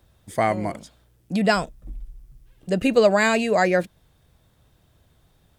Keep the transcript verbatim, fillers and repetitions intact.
Five mm. months. You don't. The people around you are your